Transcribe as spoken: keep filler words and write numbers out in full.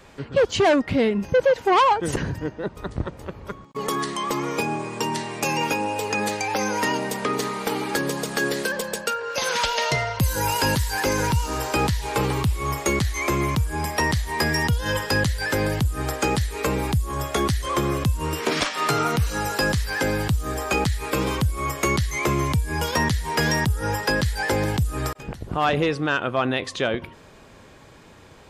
You're joking. They did what? Hi, here's Matt of our next joke.